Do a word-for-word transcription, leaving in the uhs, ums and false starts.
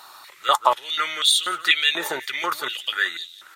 D aqerru n umussu n timanit n Tmurt n Leqbayel.